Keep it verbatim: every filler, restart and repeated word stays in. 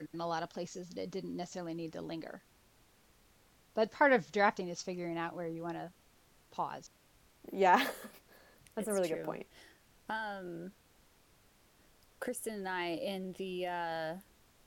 in a lot of places that it didn't necessarily need to linger. But part of drafting is figuring out where you want to pause. Yeah, that's it's a really true. good point. Um, Kristen and I, in the uh,